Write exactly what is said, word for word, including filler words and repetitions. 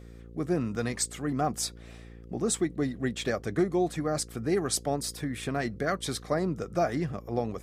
within the next three months. Well, this week we reached out to Google to ask for their response to Sinead Boucher's claim that they, along with